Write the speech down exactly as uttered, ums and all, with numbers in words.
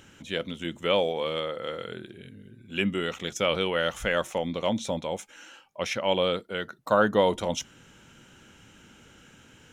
Je hebt natuurlijk wel, uh, Limburg ligt wel heel erg ver van de Randstad af. Als je alle uh, cargo transport